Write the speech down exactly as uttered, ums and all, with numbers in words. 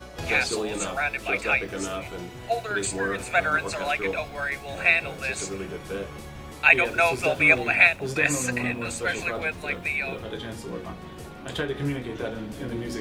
Castle surrounded by Titans. Older, experienced veterans are like, don't worry, we'll handle this. Really good fit. I don't yeah, know if they'll be able to handle this, and especially with like the. Uh, I had a chance to work on. I tried to communicate that in, in the music.